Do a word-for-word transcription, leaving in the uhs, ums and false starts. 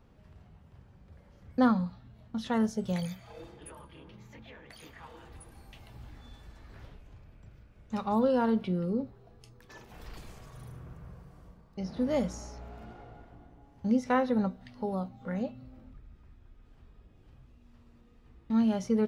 No. Let's try this again. Now all we gotta do is do this. And these guys are gonna pull up, right? Oh yeah, see they're